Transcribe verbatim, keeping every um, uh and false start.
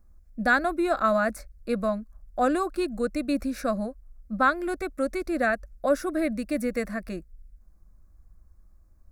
দানবীয় আওয়াজ এবং অলৌকিক গতিবিধি সহ বাংলোতে প্রতিটি রাত অশুভের দিকে যেতে থাকে।